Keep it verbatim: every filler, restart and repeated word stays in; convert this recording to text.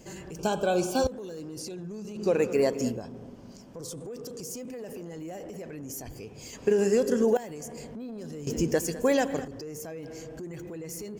Está atravesado por la dimensión lúdico-recreativa. Por supuesto que siempre la finalidad es de aprendizaje, pero desde otros lugares, niños de distintas escuelas, porque ustedes saben que una escuela es centro